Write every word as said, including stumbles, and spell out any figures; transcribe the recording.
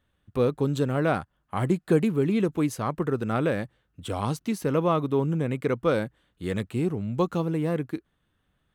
இப்ப கொஞ்ச நாளா அடிக்கடி வெளியில போய் சாப்பிடுறதுனால ஜாஸ்தி செலவாகுதோன்னு நினைக்கிறப்ப எனக்கே ரொம்ப கவலையா இருக்கு.